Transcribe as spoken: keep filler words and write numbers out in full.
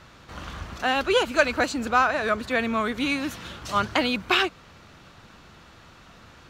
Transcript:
Uh, but yeah, if you've got any questions about it, or you want me to do any more reviews on any bike